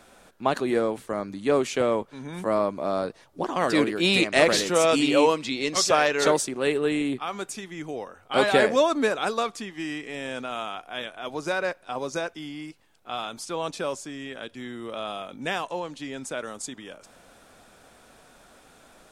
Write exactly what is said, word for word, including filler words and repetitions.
Michael Yo from the Yo Show, mm-hmm. from uh, what are Dude, your E damn Extra, credits? the E, O M G Insider, okay. Chelsea Lately. I'm a T V whore. Okay. I, I will admit I love T V, and uh, I, I was at I was at E. Uh, I'm still on Chelsea. I do uh, now O M G Insider on C B S.